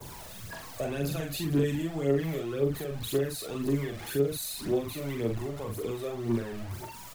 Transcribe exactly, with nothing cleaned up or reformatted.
An attractive lady wearing a low-cut dress holding a purse walking in a group of other women.